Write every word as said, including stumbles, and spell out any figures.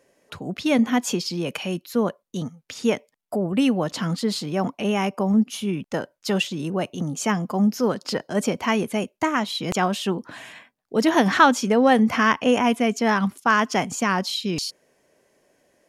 图片它其实也可以做影片，鼓励我尝试使用 A I 工具的就是一位影像工作者，而且他也在大学教书。我就很好奇的问他 A I 再这样发展下去